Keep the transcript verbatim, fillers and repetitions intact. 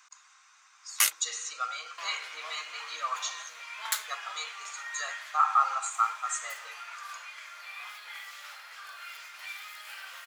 Successivamente divenne diocesi, immediatamente soggetta alla Santa Sede.